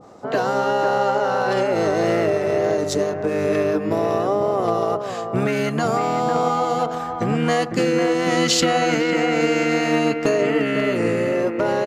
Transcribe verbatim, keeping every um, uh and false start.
जब मोमिनो नक्शे